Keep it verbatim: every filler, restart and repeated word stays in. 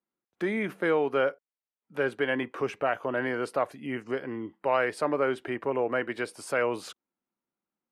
Do you feel that there's been any pushback on any of the stuff that you've written by some of those people, or maybe just the sales